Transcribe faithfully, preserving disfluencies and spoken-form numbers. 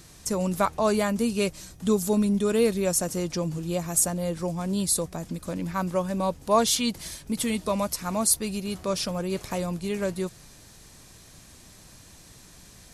اون و آینده دومین دوره ریاست جمهوری حسن روحانی صحبت می‌کنیم. همراه ما باشید. میتونید با ما تماس بگیرید با شماره پیامگیر رادیو